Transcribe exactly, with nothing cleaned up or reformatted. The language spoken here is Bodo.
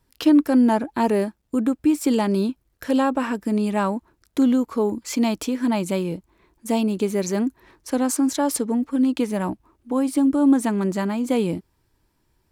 खेन कन्नड़ आरो उडुपी जिल्लानि खोला बाहागोनि राव तुलुखौ सिनायथि होनाय जायो, जायनि गेजेरजों सरासनस्रा सुबुंफोरनि गेजेराव बयजोंबो मोजां मोनजानाय जायो।